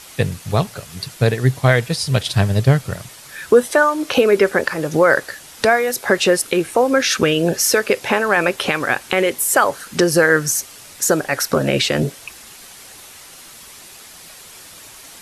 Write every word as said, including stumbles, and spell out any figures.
been welcomed, but it required just as much time in the darkroom. With film came a different kind of work. Darius purchased a Fulmer Schwing circuit panoramic camera, and itself deserves some explanation.